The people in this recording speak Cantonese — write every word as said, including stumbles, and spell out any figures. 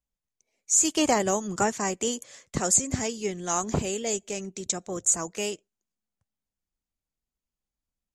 司機大佬唔該快啲，頭先喺元朗喜利徑跌左部手機